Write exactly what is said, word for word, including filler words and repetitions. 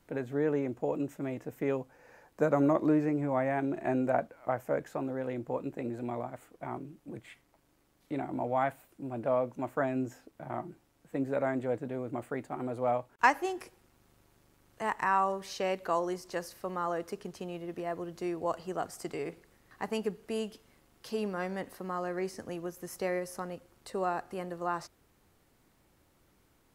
But it's really important for me to feel that I'm not losing who I am and that I focus on the really important things in my life, um, which, you know, my wife, my dog, my friends, um, things that I enjoy to do with my free time as well. I think that our shared goal is just for Marlo to continue to be able to do what he loves to do. I think a big key moment for Marlo recently was the Stereosonic tour at the end of last year.